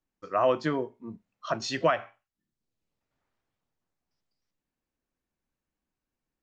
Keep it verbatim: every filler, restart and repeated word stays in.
然后就嗯很奇怪。